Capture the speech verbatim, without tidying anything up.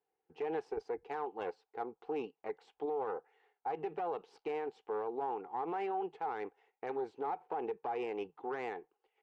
Genesis account list, complete, Explorer. I developed ScanSpur alone on my own time and was not funded by any grant.